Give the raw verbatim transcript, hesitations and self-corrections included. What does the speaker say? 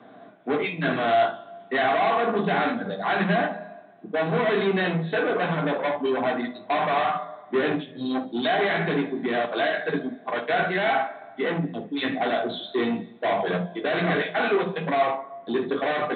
وإنما إعراضا متعمدا عنها ومعلنا سبب هذا الرفض وهذه المقاطعة بأنه لا يعترف بها ولا يعترف بحركاتها لأنها بنيت على أسس باطلة. لذلك الحل والاستقرار الاستقرار